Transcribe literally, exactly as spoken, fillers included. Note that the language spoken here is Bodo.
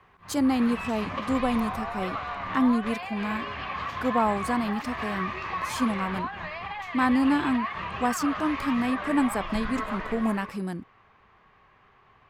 चेन्नाईनिफ्राय दुबाईनि थाखाय आंनि बिरखंआ गोबाव जानायनि थाखाय आं खुसि नङामोन, मानोना आं वाशिंटन थांनाय फोनांजाबनाय बिरखंखौ मोनाखैमोन।